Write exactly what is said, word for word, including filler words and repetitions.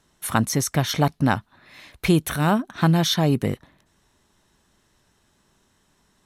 Franziska Schlattner, Petra Hanna Scheibe,